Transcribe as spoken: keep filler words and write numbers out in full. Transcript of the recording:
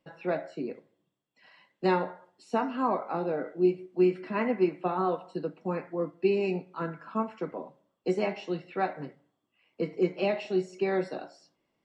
a threat to you. Now, somehow or other, we've, we've kind of evolved to the point where being uncomfortable is actually threatening. It, it actually scares us.